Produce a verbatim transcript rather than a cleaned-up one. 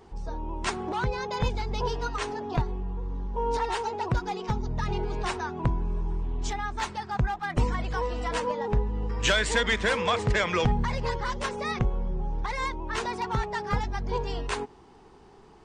दुनिया तेरी जिंदगी का मकसद क्या है? चलो कल तक तो गली का कुत्ता नहीं पूछता था, शराफत के कपड़ों पर भिखारी का खींचा लगेला था। जैसे भी थे मस्त थे हम लोग। अरे क्या खाक मस्त है? अरे अंदर से बहुत तक हालत बदली थी।